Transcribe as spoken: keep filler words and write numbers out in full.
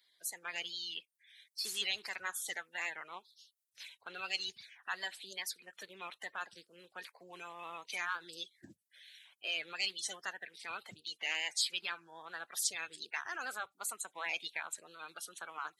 se magari ci si reincarnasse davvero, no? Quando magari alla fine sul letto di morte parli con qualcuno che ami e magari vi salutate per l'ultima volta e vi dite ci vediamo nella prossima vita. È una cosa abbastanza poetica, secondo me, abbastanza romantica.